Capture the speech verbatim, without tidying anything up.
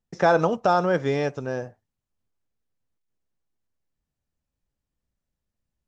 Esse cara não tá no evento, né?